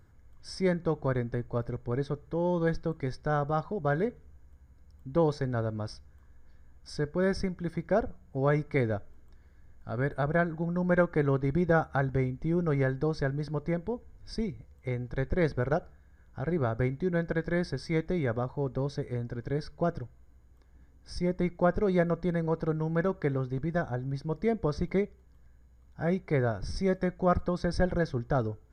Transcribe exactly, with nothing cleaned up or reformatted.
ciento cuarenta y cuatro. Por eso todo esto que está abajo vale doce nada más. ¿Se puede simplificar o ahí queda? A ver, ¿habrá algún número que lo divida al veintiuno y al doce al mismo tiempo? Sí, entre tres, ¿verdad? Arriba veintiuno entre tres es siete y abajo doce entre tres, cuatro. siete y cuatro ya no tienen otro número que los divida al mismo tiempo, así que ahí queda, siete cuartos es el resultado.